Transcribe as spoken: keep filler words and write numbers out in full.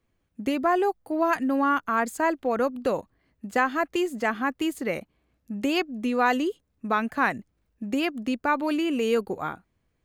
ᱫᱮᱵᱟᱞᱳᱠ ᱠᱚᱣᱟᱜ ᱱᱚᱣᱟ ᱟᱨᱥᱟᱞ ᱯᱚᱨᱚᱵᱽ ᱫᱚ ᱡᱟᱦᱟᱸᱛᱤᱥ ᱡᱟᱦᱟᱸᱛᱤᱥ ᱨᱮ ᱫᱮᱵᱽ ᱫᱤᱣᱟᱞᱤ ᱵᱟᱝᱠᱷᱟᱱ ᱫᱮᱵᱽ ᱫᱤᱯᱟᱵᱚᱞᱤ ᱞᱟᱹᱭᱚᱜᱚᱜᱼᱟ ᱾